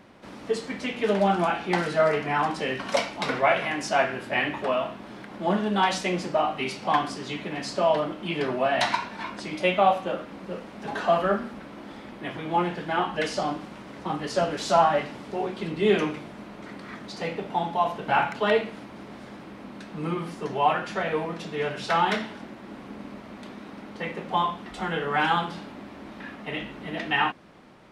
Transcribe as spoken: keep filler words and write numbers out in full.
This particular one right here is already mounted on the right hand side of the fan coil. One of the nice things about these pumps is you can install them either way. So you take off the, the, the cover, and if we wanted to mount this on, on this other side, what we can do is take the pump off the back plate, move the water tray over to the other side, take the pump, turn it around, and it, and it mounts.